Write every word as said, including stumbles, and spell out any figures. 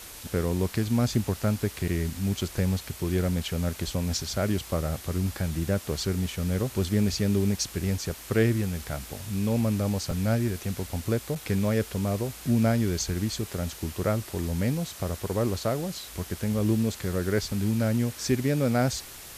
Pero lo que es más importante que muchos temas que pudiera mencionar que son necesarios para, para un candidato a ser misionero, pues viene siendo una experiencia previa en el campo. No mandamos a nadie de tiempo completo que no haya tomado un año de servicio transcultural por lo menos para probar las aguas, porque tengo alumnos que regresan de un año sirviendo en A S